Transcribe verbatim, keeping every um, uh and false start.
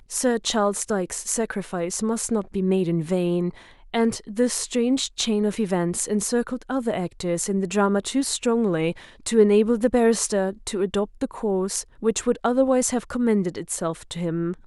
Sir Charles Dyke's sacrifice must not be made in vain, and the strange chain of events encircled other actors in the drama too strongly to enable the barrister to adopt the course which would otherwise have commended itself to him.